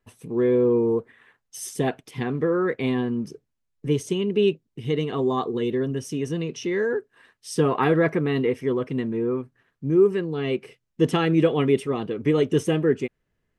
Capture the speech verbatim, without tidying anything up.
through September, and they seem to be hitting a lot later in the season each year. So I would recommend, if you're looking to move, move in like the time you don't want to be in Toronto. It'd be like December, January.